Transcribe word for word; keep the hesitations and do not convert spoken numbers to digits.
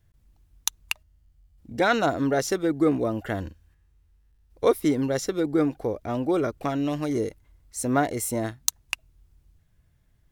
Ghana Mmarahyɛbaguam wɔ Nkran. Ofi Mmarahyɛbaguam kɔ Angola kwan no ho yɛ sema esia.